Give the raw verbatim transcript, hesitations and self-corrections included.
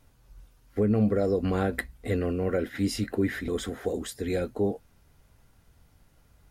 Fue nombrado Mach en honor al físico y filósofo austríaco